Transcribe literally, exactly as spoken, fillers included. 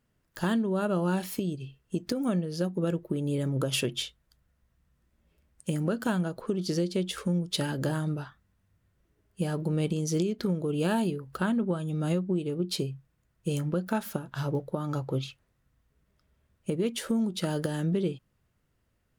kandi waaba wafiire itungo niriza kuba rikwiniire mugasho ki? Embwa ekanga kuhurikiza eki ekihungu kyagamba, yaguma erinzire itungo ryayo kandi bwanyuma y'obwire bukye embwa ekafa ahabw'okwanga kurya. Ebi ekihungu kyagambire